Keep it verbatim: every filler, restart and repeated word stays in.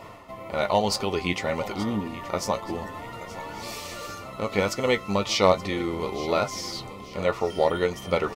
And I almost killed a Heatran with it. Ooh, that's not cool. Okay, that's going to make Mudshot do less, and therefore Water Gun's the better